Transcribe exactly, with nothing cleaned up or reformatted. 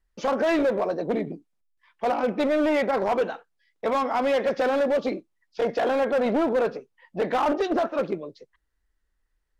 সরকারি লোক বলা যায় গরিব লোক, ফলে আলটিমেটলি এটা হবে না। এবং আমি একটা চ্যানেলে বসি, সেই চ্যানেল একটা রিভিউ করেছে যে গার্জেন ছাত্ররা কি বলছে।